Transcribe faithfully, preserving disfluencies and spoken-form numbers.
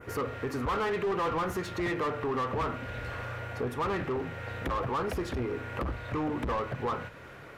so which is one ninety-two dot one sixty-eight dot two dot one. So it's one ninety-two dot one sixty-eight dot two dot one.